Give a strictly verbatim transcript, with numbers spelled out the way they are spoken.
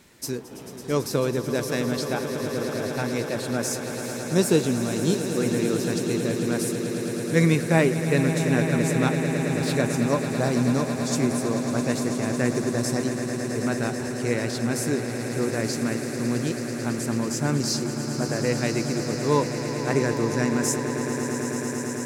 ようこそおいでくださいました。心から歓迎いたします。メッセージの前にお祈りをさせていただきます。恵み深い天の父なる神様、しがつのだいにの手術を私たちに与えてくださり、また敬愛します兄弟姉妹と共に神様を賛美し、また礼拝できることをありがとうございます。